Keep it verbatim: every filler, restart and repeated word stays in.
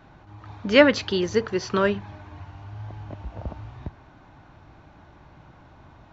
девочки язык весной